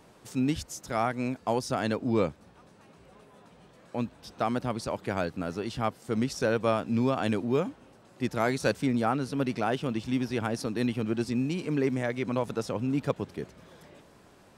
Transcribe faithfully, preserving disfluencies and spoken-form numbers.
nichts tragen außer einer Uhr. Und damit habe ich es auch gehalten. Also ich habe für mich selber nur eine Uhr. Die trage ich seit vielen Jahren, das ist immer die gleiche und ich liebe sie heiß und innig und würde sie nie im Leben hergeben und hoffe, dass sie auch nie kaputt geht.